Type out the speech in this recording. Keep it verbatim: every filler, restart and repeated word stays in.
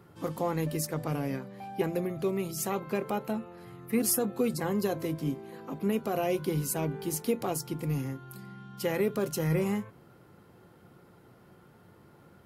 और कौन है किसका पराया, ये चंद मिनटों में हिसाब कर पाता। फिर सब कोई जान जाते कि अपने पराये के हिसाब किसके पास कितने हैं। चेहरे पर चेहरे हैं,